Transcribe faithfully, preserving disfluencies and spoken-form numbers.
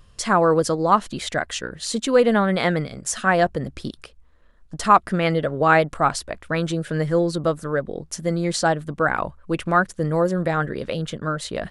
tower was a lofty structure situated on an eminence high up in the peak. The top commanded a wide prospect ranging from the hills above the Ribble to the near side of the Brow, which marked the northern boundary of ancient Mercia.